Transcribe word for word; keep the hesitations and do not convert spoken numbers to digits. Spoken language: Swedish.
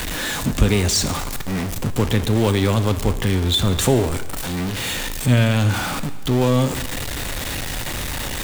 och på resor. Mm. Borta ett år, jag hade varit borta i U S A i två år. Mm. Eh, då